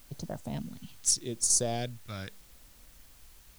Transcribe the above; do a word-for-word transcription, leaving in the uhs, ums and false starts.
to their family. It's, it's sad, but